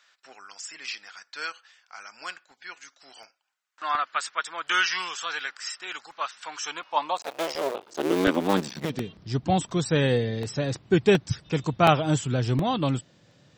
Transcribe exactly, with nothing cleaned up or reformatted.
pour lancer les générateurs à la moindre coupure du courant. On a passé pratiquement deux jours sans électricité et le groupe a fonctionné pendant ces deux jours. Ça nous met vraiment en difficulté. Je pense que c'est, c'est peut-être quelque part un soulagement dans le